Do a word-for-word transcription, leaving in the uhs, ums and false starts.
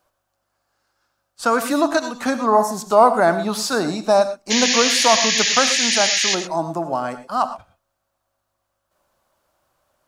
So if you look at Kubler-Ross's diagram, you'll see that in the grief cycle, depression's actually on the way up.